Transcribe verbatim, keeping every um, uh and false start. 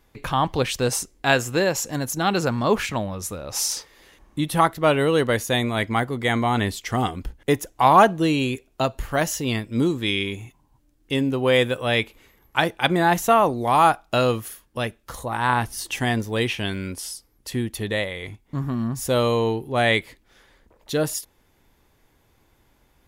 accomplish this as this, and it's not as emotional as this. You talked about it earlier by saying, like, Michael Gambon is Trump. It's oddly a prescient movie in the way that, like, I, I mean, I saw a lot of, like, class translations to today. Mm-hmm. So, like, just